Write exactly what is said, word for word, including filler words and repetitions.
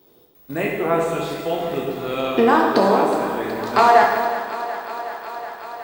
NATO